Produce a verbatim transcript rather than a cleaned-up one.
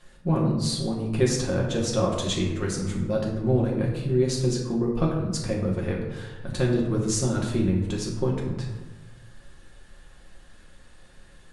Once, when he kissed her just after she had risen from bed in the morning, a curious physical repugnance came over him, attended with a sad feeling of disappointment.